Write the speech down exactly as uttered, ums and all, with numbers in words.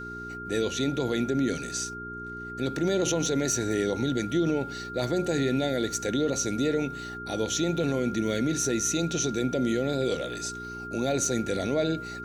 de doscientos veinte millones. En los primeros once meses de dos mil veintiuno, las ventas de Vietnam al exterior ascendieron a doscientos noventa y nueve mil seiscientos setenta millones de dólares, un alza interanual